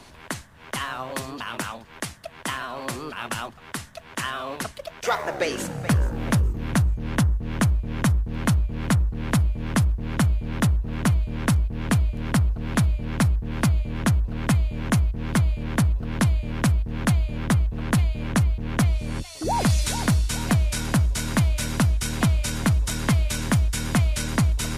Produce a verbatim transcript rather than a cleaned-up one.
Down, down, down, down, down, down, down. Drop the bass.